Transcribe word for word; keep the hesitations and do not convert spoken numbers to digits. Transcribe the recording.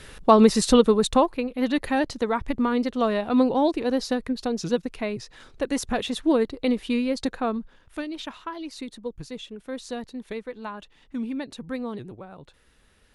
While Missus Tulliver was talking, it had occurred to the rapid-minded lawyer, among all the other circumstances of the case, that this purchase would, in a few years to come, furnish a highly suitable position for a certain favourite lad whom he meant to bring on in the world.